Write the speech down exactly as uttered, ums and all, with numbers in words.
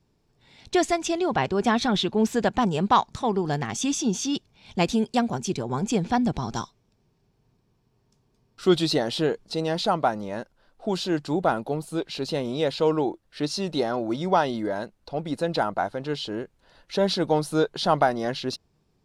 这三千六百多家上市公司的半年报透露了哪些信息？来听央广记者王建帆的报道。数据显示，今年上半年，沪市主板公司实现营业收入十七点五一万亿元，同比增长百分之十。深市公司上半年实